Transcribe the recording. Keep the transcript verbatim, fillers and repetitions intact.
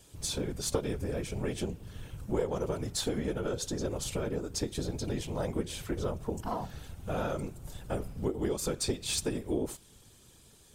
to the study of the Asian region. We're one of only two universities in Australia that teaches Indonesian language, for example. Oh. Um, and we also teach the all